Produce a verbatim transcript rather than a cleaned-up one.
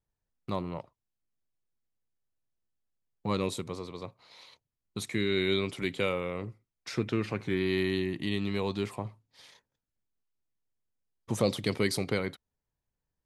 Non, non, non. Ouais, non, c'est pas ça, c'est pas ça. Parce que dans tous les cas, euh, Choto, je crois qu'il est... il est numéro deux je crois. Pour faire un truc un peu avec son père et tout.